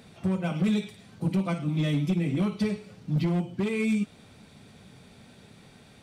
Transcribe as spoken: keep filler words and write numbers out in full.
Powder milk kutoka dunia ingine yote, ndio bei